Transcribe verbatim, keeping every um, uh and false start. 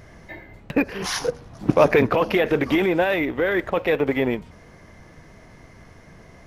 Fucking cocky at the beginning, eh? Very cocky at the beginning.